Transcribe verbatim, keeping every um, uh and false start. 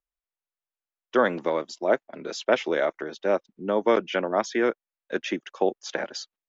During Voev's life, and especially after his death, Nova Generacia achieved cult status.